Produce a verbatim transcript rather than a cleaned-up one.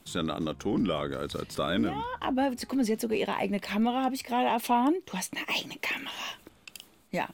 Das ist ja eine andere Tonlage als, als deine. Ja, aber guck mal, sie hat sogar ihre eigene Kamera, habe ich gerade erfahren. Du hast eine eigene Kamera. Ja,